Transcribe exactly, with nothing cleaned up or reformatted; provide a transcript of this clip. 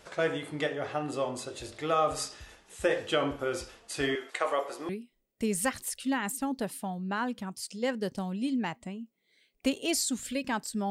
Clothing you can get your hands on, such as gloves, thick jumpers to cover up as much. Tes articulations te font mal quand tu te lèves de ton lit le matin. T'es essoufflé quand tu montes